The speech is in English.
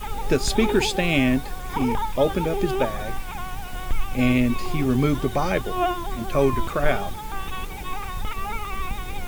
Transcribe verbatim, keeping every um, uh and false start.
the speaker stand, he opened up his bag and he removed a Bible and told the crowd,